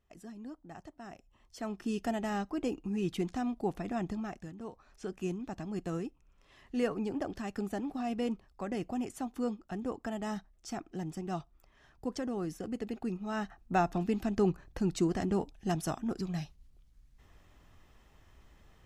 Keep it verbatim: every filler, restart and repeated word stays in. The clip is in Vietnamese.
giữa hai nước đã thất bại, trong khi Canada quyết định hủy chuyến thăm của phái đoàn thương mại từ Ấn Độ dự kiến vào tháng mười tới. Liệu những động thái cứng rắn của hai bên có đẩy quan hệ song phương Ấn Độ-Canada chạm lằn ranh đỏ? Cuộc trao đổi giữa biên tập viên Quỳnh Hoa và phóng viên Phan Tùng thường trú tại Ấn Độ làm rõ nội dung này.